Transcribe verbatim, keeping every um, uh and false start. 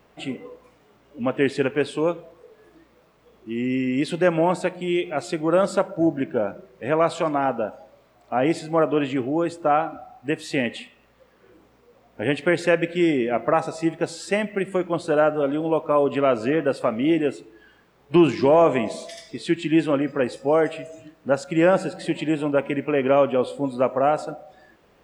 uma terceira pessoa, e isso demonstra que a segurança pública relacionada a esses moradores de rua está deficiente. A gente percebe que a praça cívica sempre foi considerada ali um local de lazer das famílias, dos jovens que se utilizam ali para esporte, das crianças que se utilizam daquele playground aos fundos da praça.